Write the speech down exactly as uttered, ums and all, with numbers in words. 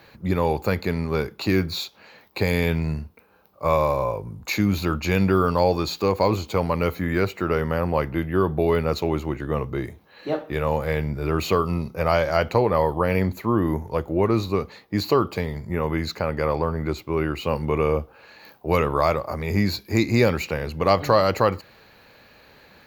you know, thinking that kids can um, choose their gender and all this stuff. I was just telling my nephew yesterday, man, I'm like, dude, you're a boy and that's always what you're going to be. Yep. You know, and there's certain, and I, I told him, I ran him through, like, what is the, he's thirteen, you know, but he's kind of got a learning disability or something, but uh, whatever. I don't, I mean, he's, he, he understands, but I've tried, I tried to,